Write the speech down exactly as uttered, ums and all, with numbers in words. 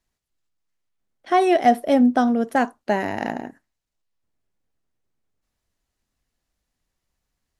ถ้า ยู เอฟ เอ็ม ต้องรู้จักแต่